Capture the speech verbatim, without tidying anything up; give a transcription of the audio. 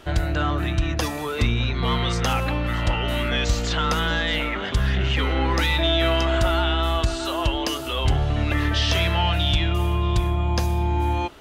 And I'll lead the way. Mama's not coming home this time. You're in your house all alone. Shame on you.